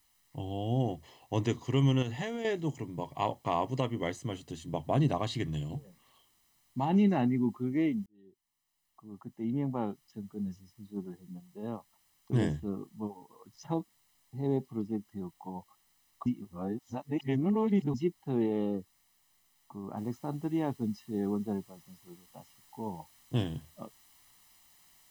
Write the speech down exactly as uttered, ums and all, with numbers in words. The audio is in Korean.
어, 어, 근데 그러면은 해외에도 그럼 막 아- 아까 아부다비 말씀하셨듯이 막 많이 나가시겠네요. 네. 많이는 아니고 그게 이제 그 그때 이명박 정권에서 수주를 했는데요. 네. 그래서 뭐 첫 해외 프로젝트였고 이- 어, 레몬올리 이집트의 그 알렉산드리아 근처에 원자력 발전소를 따셨고 네.